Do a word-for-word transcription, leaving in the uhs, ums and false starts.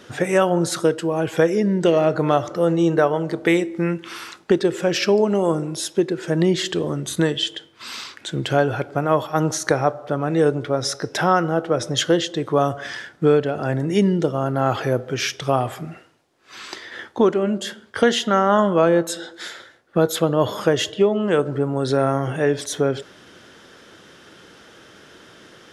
Verehrungsritual für Indra gemacht und ihn darum gebeten, bitte verschone uns, bitte vernichte uns nicht. Zum Teil hat man auch Angst gehabt, wenn man irgendwas getan hat, was nicht richtig war, würde einen Indra nachher bestrafen. Gut, und Krishna war jetzt, war zwar noch recht jung, irgendwie muss er elf, zwölf